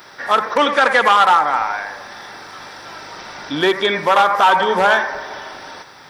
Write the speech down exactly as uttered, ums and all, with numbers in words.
और खुल करके बाहर आ रहा है। लेकिन बड़ा ताजुब है